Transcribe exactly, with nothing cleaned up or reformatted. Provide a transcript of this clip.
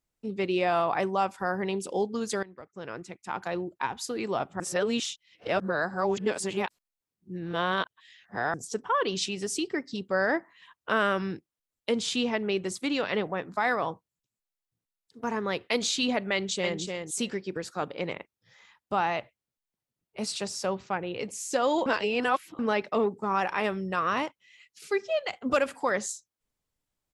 video. I love her. Her name's Old Loser in Brooklyn on TikTok. I absolutely love her. So her, her, so she Ma, her to potty. She's a secret keeper. Um, and she had made this video and it went viral. But I'm like, and she had mentioned, mentioned Secret Keepers Club in it. But it's just so funny. It's so, you know, I'm like, oh God, I am not freaking, but of course,